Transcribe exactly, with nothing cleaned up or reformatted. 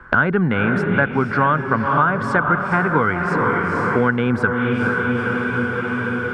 Item names that were drawn from five separate categories. Four names of